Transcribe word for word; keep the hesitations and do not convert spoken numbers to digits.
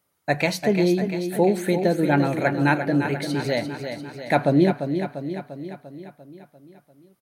Aquesta llei fou feta durant el regnat d'Enric sisè, cap a mil